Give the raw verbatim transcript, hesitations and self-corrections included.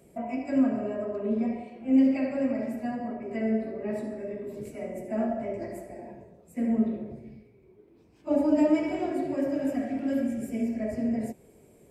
Héctor Maldonado Bonilla, en el cargo de magistrado propietario del Tribunal Superior de Justicia del Estado de Tlaxcala. Segundo, con fundamento en lo dispuesto en los artículos dieciséis, fracción tercera,